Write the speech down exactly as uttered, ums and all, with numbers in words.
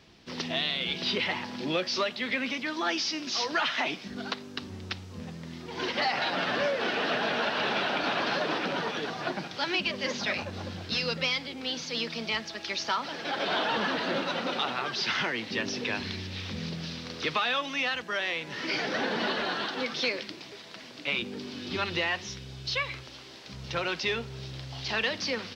Hey, yeah, looks like you're gonna get your license. All right. Let me get this straight. You abandoned me so you can dance with yourself? Uh, I'm sorry, Jessica. If I only had a brain. You're cute. Hey, you want to dance? Sure. Toto too? Toto too.